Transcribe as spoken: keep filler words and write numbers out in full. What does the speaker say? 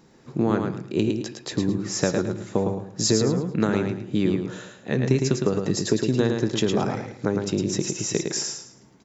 one eight two seven four zero nine U, and date of birth is twenty-ninth of July nineteen sixty-six.